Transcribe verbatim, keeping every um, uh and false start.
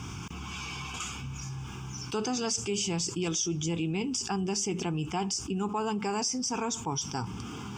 Totes les queixes i els suggeriments han de ser tramitats i no poden quedar sense resposta.